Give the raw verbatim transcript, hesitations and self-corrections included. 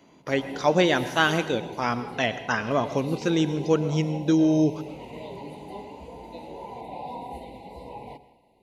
เขาพยายามสร้างให้เกิดความแตกต่างระหว่างคนมุสลิมคนฮินดู